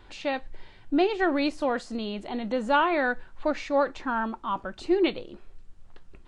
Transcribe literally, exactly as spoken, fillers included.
hardship, major resource needs, and a desire for short-term opportunity.